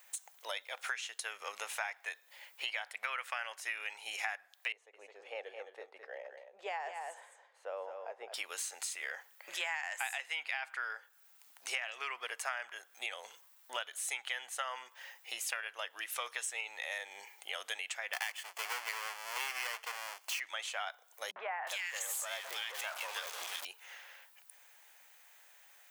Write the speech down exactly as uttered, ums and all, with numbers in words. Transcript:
like appreciative of the fact that he got to go to Final Two and he had basically, basically just handed him fifty grand. Yes. yes. So, so I think he was sincere. Yes. I, I think after he had a little bit of time to, you know, let it sink in some, he started like refocusing, and you know, then he tried to actually think, okay, well, maybe I can shoot my shot. Like, yes. yes. But I think in that moment he